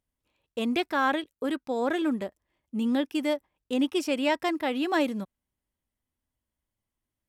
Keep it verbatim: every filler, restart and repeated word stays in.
എൻറെ കാറിൽ ഒരു പോറലുണ്ട്, നിങ്ങൾക്ക് ഇത് എനിക്ക് ശരിയാക്കാൻ കഴിയുമായിരുന്നു.